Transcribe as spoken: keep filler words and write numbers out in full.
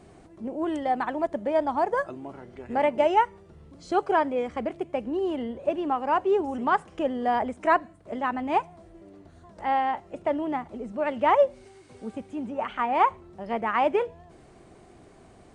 نقول معلومه طبيه النهارده المره الجايه المره الجايه. شكرا لخبيره التجميل ايبي مغربي والماسك السكراب اللي عملناه. آه استنونا الاسبوع الجاي وستين دقيقه حياه. غادة عادل.